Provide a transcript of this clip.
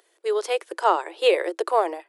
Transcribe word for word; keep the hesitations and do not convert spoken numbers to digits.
We will take the car here at the corner.